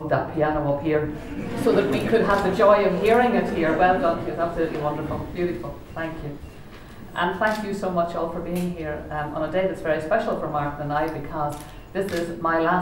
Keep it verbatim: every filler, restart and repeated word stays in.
that piano up here so that we could have the joy of hearing it here. Well done, it's absolutely wonderful, beautiful, thank you. And thank you so much all for being here um, on a day that's very special for Martin and I, because this is my last